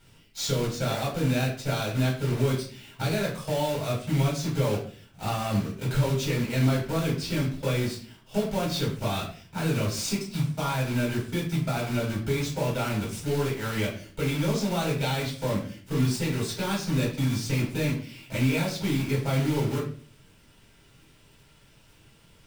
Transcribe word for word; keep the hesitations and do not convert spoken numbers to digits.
So it's uh, up in that uh, neck of the woods. I got a call a few months ago, um, Coach, and, and my brother Tim plays a whole bunch of, uh, I don't know, sixty-five and under, fifty-five and under baseball down in the Florida area. But he knows a lot of guys from, from the state of Wisconsin that do the same thing. And he asked me if I knew a